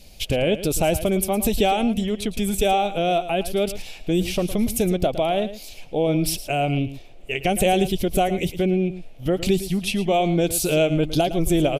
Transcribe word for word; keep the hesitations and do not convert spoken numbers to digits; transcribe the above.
stellt. Das heißt, von den zwanzig Jahren, die YouTube dieses Jahr äh, alt wird, bin ich schon fünfzehn mit dabei und ähm, ja, ganz ehrlich, ich würde sagen, ich bin wirklich YouTuber mit, äh, mit Leib und Seele.